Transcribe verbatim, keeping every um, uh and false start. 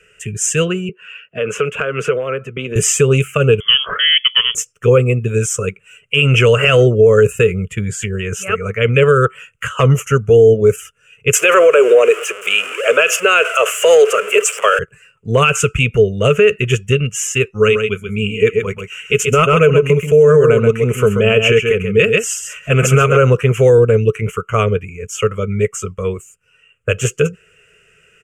too silly, and sometimes I want it to be this silly, fun adventure. Going into this like angel hell war thing too seriously. Yep. Like I'm never comfortable with. It's never what I want it to be, and that's not a fault on its part. Lots of people love it. It just didn't sit right, right with me. It, it, like, it's, it's not, not what I'm looking, looking for when I'm looking, looking for magic and, and myths, and it's, and it's not, not what I'm looking for when I'm looking for comedy. It's sort of a mix of both. That just does.